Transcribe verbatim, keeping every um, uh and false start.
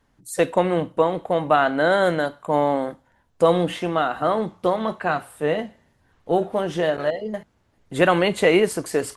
Você come um pão com banana, com toma um chimarrão, toma café ou com geleia. Geralmente é isso que vocês